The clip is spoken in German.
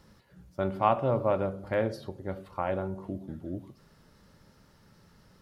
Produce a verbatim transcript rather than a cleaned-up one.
Sein Vater war der Prähistoriker Freilang Kuchenbuch.